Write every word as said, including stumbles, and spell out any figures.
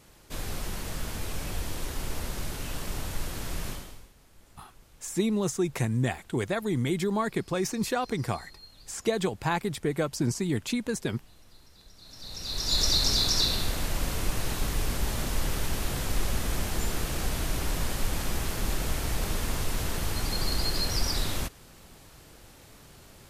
Seamlessly connect with every major marketplace and shopping cart. Schedule package pickups and see your cheapest and